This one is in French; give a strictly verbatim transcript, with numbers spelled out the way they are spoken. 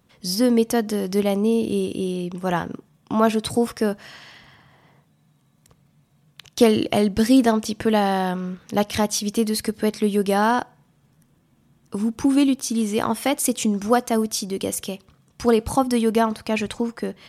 the méthode de, de l'année. Et, et voilà, moi je trouve que qu'elle elle bride un petit peu la, la créativité de ce que peut être le yoga. Vous pouvez l'utiliser. En fait, c'est une boîte à outils de Gasquet. Pour les profs de yoga, en tout cas, je trouve que